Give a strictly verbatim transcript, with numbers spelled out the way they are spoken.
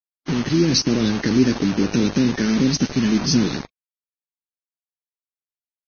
Hongria estava en camí de completar la tanca abans de finalitzar l'any.